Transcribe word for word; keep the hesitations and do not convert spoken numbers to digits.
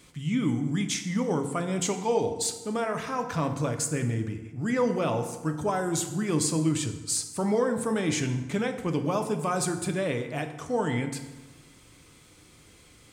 you reach your financial goals, no matter how complex they may be. Real wealth requires real solutions. For more information, connect with a wealth advisor today at Corient